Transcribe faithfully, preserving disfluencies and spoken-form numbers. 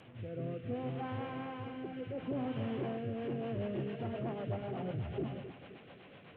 چرا تو قلب کنه برادر